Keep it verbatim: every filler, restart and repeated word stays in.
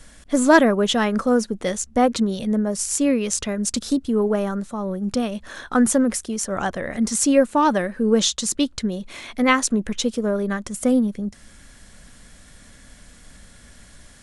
His letter, which I enclose with this, begged me in the most serious terms to keep you away on the following day, on some excuse or other, and to see your father, who wished to speak to me, and asked me particularly not to say anything.